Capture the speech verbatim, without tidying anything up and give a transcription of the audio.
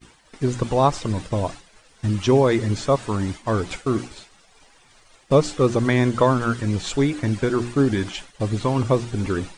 is the blossom of thought, and joy and suffering are its fruits. Thus does a man garner in the sweet and bitter fruitage of his own husbandry.